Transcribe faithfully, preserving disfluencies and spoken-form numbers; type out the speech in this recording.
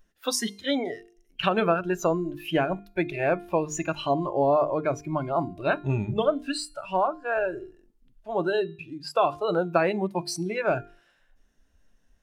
Forsikring kan jo være et litt sånn fjernt begrep for sikkert han og, og ganske mange andre. Mm. Når han først har på en måte startet denne veien mot voksenlivet,